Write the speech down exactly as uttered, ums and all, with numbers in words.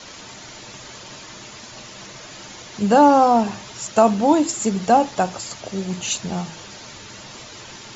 Да, с тобой всегда так скучно.